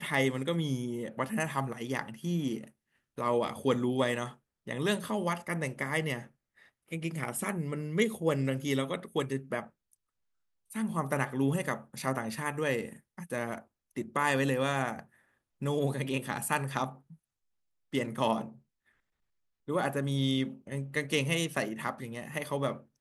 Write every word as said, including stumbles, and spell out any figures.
ไทยมันก็มีวัฒนธรรมหลายอย่างที่เราอ่ะควรรู้ไว้เนาะอย่างเรื่องเข้าวัดการแต่งกายเนี่ยกางเกงขาสั้นมันไม่ควรบางทีเราก็ควรจะแบบสร้างความตระหนักรู้ให้กับชาวต่างชาติด้วยอาจจะติดป้ายไว้เลยว่า โน กางเกงขาสั้นครับเปลี่ยนก่อนหรือว่าอาจจะมีกางเกงให้ใส่ทับอย่างเงี้ยให้เขาแบบ